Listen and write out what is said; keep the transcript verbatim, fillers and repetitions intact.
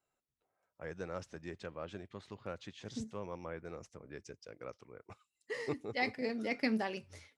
A jedenáste dieťa, vážení poslucháči, čerstvo, mama jedenásteho dieťaťa, gratulujem. Ďakujem, ďakujem, Dali.